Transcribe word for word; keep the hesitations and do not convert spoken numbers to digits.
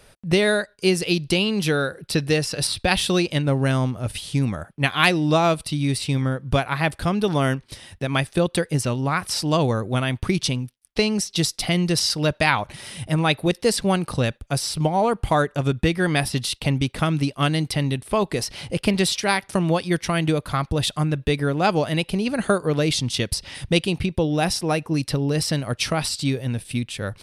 There is a danger to this, especially in the realm of humor. Now, I love to use humor, but I have come to learn that my filter is a lot slower when I'm preaching. Things just tend to slip out. And like with this one clip, a smaller part of a bigger message can become the unintended focus. It can distract from what you're trying to accomplish on the bigger level, and it can even hurt relationships, making people less likely to listen or trust you in the future.